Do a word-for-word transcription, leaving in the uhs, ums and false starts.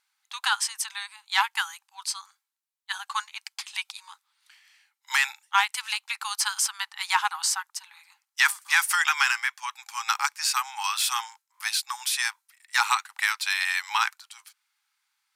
Du gad sige tillykke. Jeg gad ikke bruge tiden. Jeg havde kun et klik i mig. Men... Nej, det vil ikke blive godtaget som et, at jeg har da også sagt tillykke. Jeg, jeg føler, man er med på den på nøjagtig samme måde, som hvis nogen siger, jeg har købt gave til mig.